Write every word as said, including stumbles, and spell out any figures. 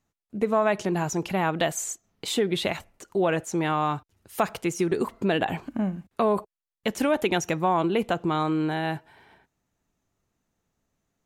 det var verkligen det här som krävdes tjugohundratjugoett, året som jag faktiskt gjorde upp med det där. Mm. Och jag tror att det är ganska vanligt att man